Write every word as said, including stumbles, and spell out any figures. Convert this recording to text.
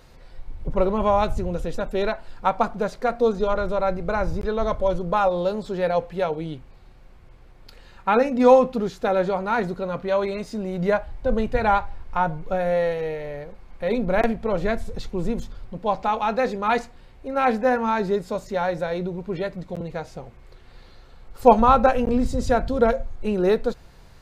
O programa vai ao ar de segunda a sexta-feira, a partir das quatorze horas, horário de Brasília, logo após o Balanço Geral Piauí. Além de outros telejornais do canal piauiense, Lídia também terá a, é, é, em breve projetos exclusivos no portal A dez mais e nas demais redes sociais aí do Grupo Jet de Comunicação. Formada em licenciatura em Letras,